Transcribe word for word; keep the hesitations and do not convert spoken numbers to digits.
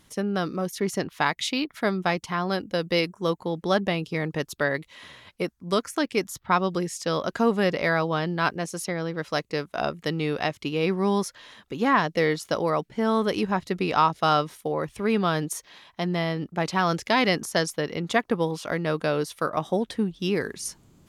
It's in the most recent fact sheet from Vitalant, the big local blood bank here in Pittsburgh. It looks like it's probably still a COVID-era one, not necessarily reflective of the new F D A rules. But yeah, there's the oral pill that you have to be off of for three months. And then Vitalant's guidance says that injectables are no-goes for a whole two years.